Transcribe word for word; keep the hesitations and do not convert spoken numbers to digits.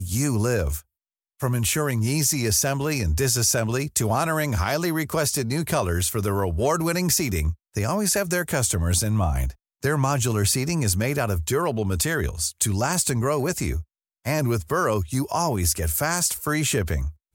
you live. From ensuring easy assembly and disassembly to honoring highly requested new colors for their award-winning seating, they always have their customers in mind. Their modular seating is made out of durable materials to last and grow with you. And with Burrow, you always get fast, free shipping.